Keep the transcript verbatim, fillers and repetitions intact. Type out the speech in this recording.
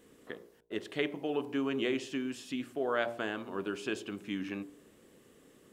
Okay. It's capable of doing Yaesu's C four F M or their System Fusion.